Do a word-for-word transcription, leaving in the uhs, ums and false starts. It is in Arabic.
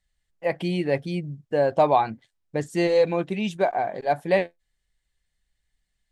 اكيد اكيد طبعا. بس ما قلتليش بقى الافلام